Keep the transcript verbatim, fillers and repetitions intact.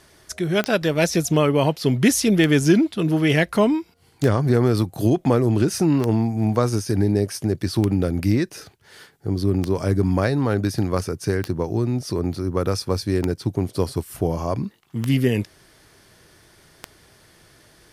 gehört hat, der weiß jetzt mal überhaupt so ein bisschen, wer wir sind und wo wir herkommen. Ja, wir haben ja so grob mal umrissen, um was es in den nächsten Episoden dann geht. Wir haben so, so allgemein mal ein bisschen was erzählt über uns und über das, was wir in der Zukunft noch so vorhaben. Wie wir in